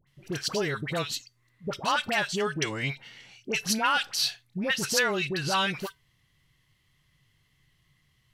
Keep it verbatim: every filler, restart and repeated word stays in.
it's clear because the podcast you're doing, it's not necessarily designed for